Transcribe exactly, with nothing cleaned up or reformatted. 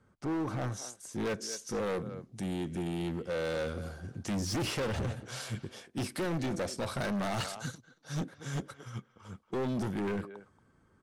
Du hast jetzt äh, die, die, äh, die sichere, ich gönne dir das noch einmal und wir